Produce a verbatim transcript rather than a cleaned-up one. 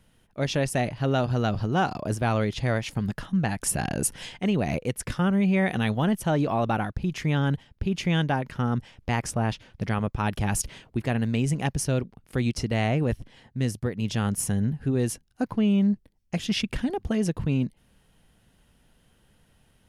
Or should I say, hello, hello, hello, as Valerie Cherish from The Comeback says. Anyway, it's Connor here, and I want to tell you all about our Patreon, patreon.com backslash the drama podcast. We've got an amazing episode for you today with Miz Brittany Johnson, who is a queen. Actually, she kind of plays a queen.